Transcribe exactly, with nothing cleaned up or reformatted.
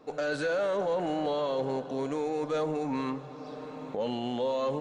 أزاغ الله قلوبهم والله